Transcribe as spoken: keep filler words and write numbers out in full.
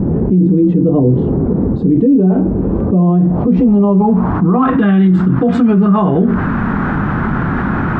into each of the holes. So we do that by pushing the nozzle right down into the bottom of the hole